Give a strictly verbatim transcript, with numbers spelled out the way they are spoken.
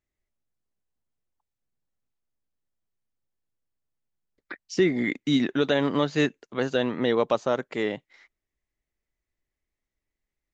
Sí, y lo también, no sé, a veces también me llegó a pasar que